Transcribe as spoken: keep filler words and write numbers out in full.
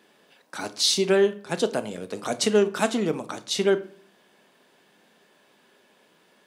가치를 가졌다는 얘기거든. 가치를 가지려면 가치를